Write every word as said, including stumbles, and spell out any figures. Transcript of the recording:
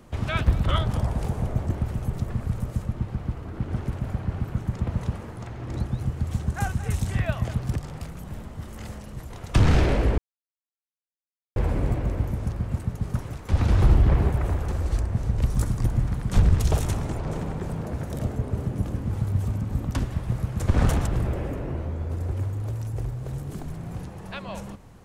Ammo!